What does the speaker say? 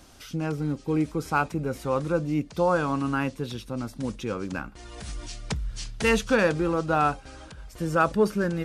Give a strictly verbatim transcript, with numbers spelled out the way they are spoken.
Ne znam koliko sati da se odradi i to je ono najteže što nas muči ovih dana. Teško je bilo da ste zaposleni